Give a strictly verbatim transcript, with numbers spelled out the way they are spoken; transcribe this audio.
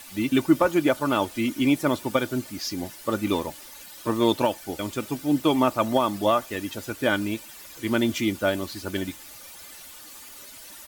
l'equipaggio di astronauti iniziano a scopare tantissimo fra di loro, proprio troppo. A un certo punto Mata Mwambwa, che ha diciassette anni, rimane incinta e non si sa bene di